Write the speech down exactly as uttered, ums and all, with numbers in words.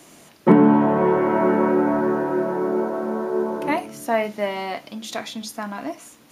Okay, so the introduction should sound like this.